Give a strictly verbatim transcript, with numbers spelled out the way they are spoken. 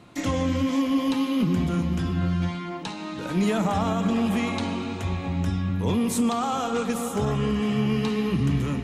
Stunden, denn hier haben wir uns mal gefunden.